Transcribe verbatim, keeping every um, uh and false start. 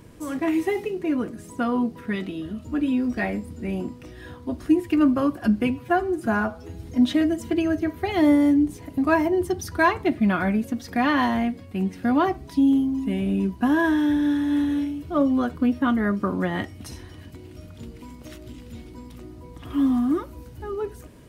Well guys, I think they look so pretty. What do you guys think? Well, please give them both a big thumbs up and share this video with your friends. And go ahead and subscribe if you're not already subscribed. Thanks for watching. Say bye. Oh look, we found her a barrette. Aww.